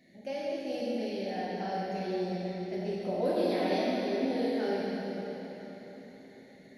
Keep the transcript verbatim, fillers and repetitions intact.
Cái cái phim thì, ờ, thời kỳ thời kỳ cổ như vậy á, kiểu như thời